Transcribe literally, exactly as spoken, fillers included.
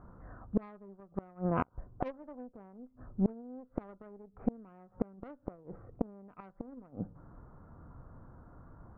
while they were growing up. Over the weekend, we celebrated two milestone birthdays in our family.